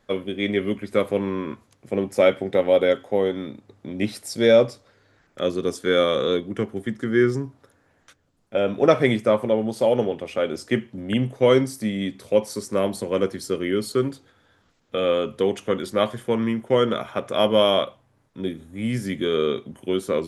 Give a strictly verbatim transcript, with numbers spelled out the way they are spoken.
Aber wir reden hier wirklich davon, von einem Zeitpunkt, da war der Coin nichts wert. Also das wäre äh, guter Profit gewesen. Ähm, unabhängig davon aber musst du auch nochmal unterscheiden. Es gibt Meme-Coins, die trotz des Namens noch relativ seriös sind. Äh, Dogecoin ist nach wie vor ein Meme-Coin, hat aber eine riesige Größe. Also